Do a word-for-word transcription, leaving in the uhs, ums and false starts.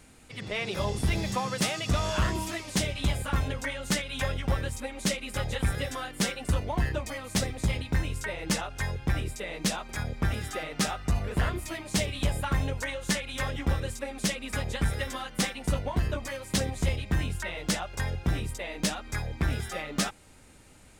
Your pantyhose, sing the chorus and it goes. I'm Slim Shady, yes I'm the real Shady. All you other Slim Shadys are just imitating. So won't the real Slim Shady please stand up? Please stand up, please stand up. Cause I'm Slim Shady, yes I'm the real Shady. All you other Slim Shadys are just imitating. So won't the real Slim Shady please stand up? Please stand up, please stand up.